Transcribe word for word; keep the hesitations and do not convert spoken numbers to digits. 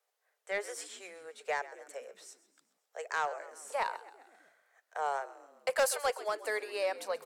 There's this huge gap in the tapes. Like, hours. Yeah. Um, it goes from, like, one thirty a.m. to, like,